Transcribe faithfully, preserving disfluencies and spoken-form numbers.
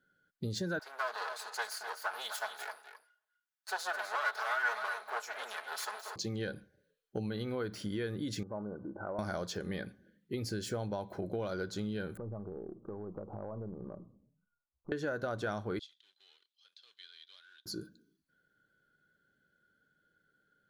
你现在听到的是这次的防疫串联，这是里外台湾人们过去一年的生活经验。我们因为体验疫情方面比台湾还要前面，因此希望把苦过来的经验分享给各位在台湾的你们。接下来大家会一起度过很特别的一段日子。